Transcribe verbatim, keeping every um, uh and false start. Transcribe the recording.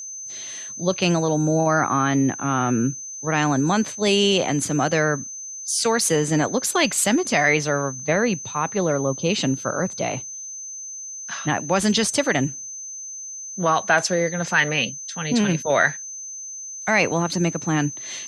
looking a little more on um, Rhode Island Monthly and some other sources, and it looks like cemeteries are a very popular location for Earth Day. Now, it wasn't just Tiverton. Well, that's where you're going to find me, twenty twenty-four. Mm. All right, we'll have to make a plan.